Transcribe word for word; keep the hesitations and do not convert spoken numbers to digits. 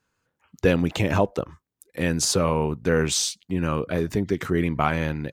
then we can't help them. And so there's, you know, I think that creating buy-in